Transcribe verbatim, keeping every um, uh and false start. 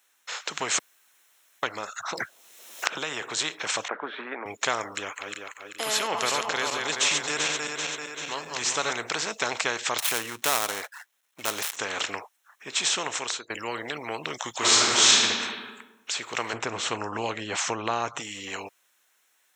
Tu puoi fare, ma lei è così, è fatta così, non cambia. Vai via, vai via. Possiamo però, credo, decidere di stare nel presente anche a farci aiutare dall'esterno. E ci sono forse dei luoghi nel mondo in cui questo è possibile. Sicuramente non sono luoghi affollati o